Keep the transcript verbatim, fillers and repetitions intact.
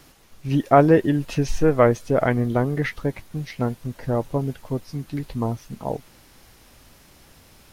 Wie alle Iltisse weist er einen langgestreckten, schlanken Körper mit kurzen Gliedmaßen auf.